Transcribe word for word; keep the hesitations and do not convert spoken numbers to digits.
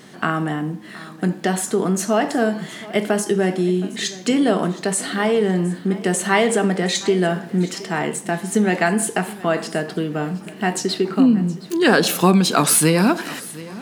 Amen. Und dass du uns heute etwas über die Stille und das Heilen, mit das Heilsame der Stille mitteilst. Dafür sind wir ganz erfreut darüber. Herzlich willkommen. Ja, ich freue mich auch sehr.